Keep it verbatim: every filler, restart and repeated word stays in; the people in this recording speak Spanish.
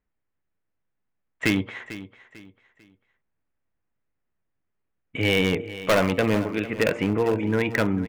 Sí, eh, para mí también porque el G T A cinco vino y cambió